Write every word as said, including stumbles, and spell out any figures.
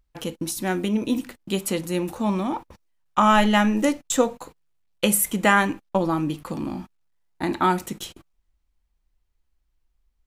etmiştim. Yani benim ilk getirdiğim konu ailemde çok eskiden olan bir konu. Yani artık